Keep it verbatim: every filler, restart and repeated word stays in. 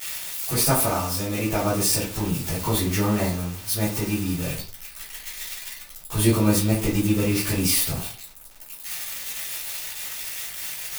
Questa frase meritava di essere pulita, e così John Lennon smette di vivere, così come smette di vivere il Cristo.